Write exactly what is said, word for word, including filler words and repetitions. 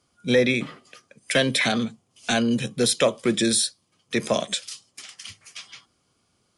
Lady Trentham and the Stockbridges depart.